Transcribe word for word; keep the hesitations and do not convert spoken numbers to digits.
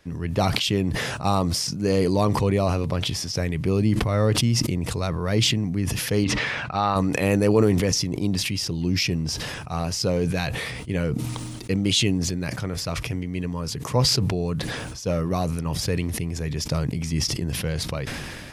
reduction. Um, the Lime Cordiale have a bunch of sustainability priorities in collaboration with Feet, um, and they want to invest in industry solutions uh, so that, you know, emissions and that kind of stuff can be minimized across the board. So rather than offsetting things, they just don't exist in the first place.